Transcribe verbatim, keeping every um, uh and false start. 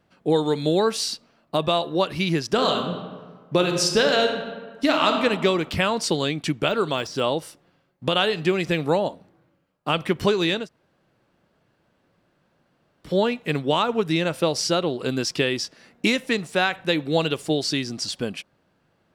or remorse about what he has done, but instead, yeah, I'm going to go to counseling to better myself, but I didn't do anything wrong. I'm completely innocent. Point, and why would the N F L settle in this case if, in fact, they wanted a full season suspension?